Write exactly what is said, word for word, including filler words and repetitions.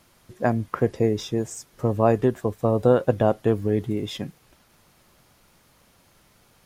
and Cretaceous provided for further adaptive radiation.